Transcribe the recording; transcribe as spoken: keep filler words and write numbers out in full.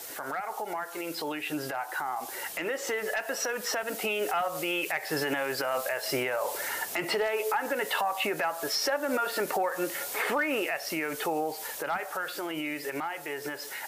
from Radical Marketing Solutions dot com, and this is episode seventeen of the X's and O's of S E O. And today I'm going to talk to you about the seven most important free S E O tools that I personally use in my business